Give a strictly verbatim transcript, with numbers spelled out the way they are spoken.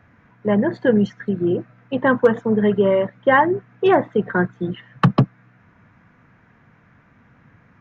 L'anostomus strié est un poisson grégaire calme et assez craintif.